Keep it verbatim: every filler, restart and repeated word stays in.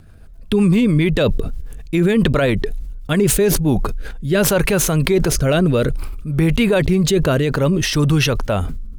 तुम्ही meetup, Eventbrite आणि Facebook यासारख्या संकेतस्थळांवर भेटीगाठींचे कार्यक्रम शोधू शकता.